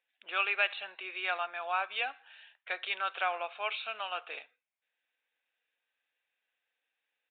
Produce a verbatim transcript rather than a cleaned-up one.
Jo li vaig sentir dir a la meua àvia que qui no trau la força no la té.